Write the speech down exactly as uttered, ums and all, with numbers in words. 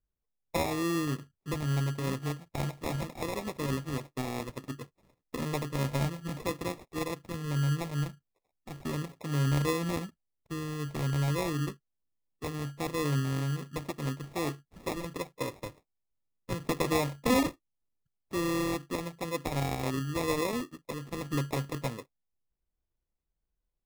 El, bueno, la metodología, hay varias metodologías para los equipos, pero en la que trabajábamos nosotros era que en la mañana hacíamos como una reunión que se llama la daily. En esta reunión básicamente se hablan tres cosas: enfocarías tú, qué planes tengo para el día de hoy y cuáles son los bloqueos que tengo.